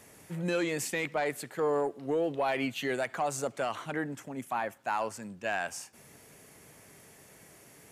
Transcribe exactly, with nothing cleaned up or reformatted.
Million snake bites occur worldwide each year. That causes up to one hundred twenty-five thousand deaths.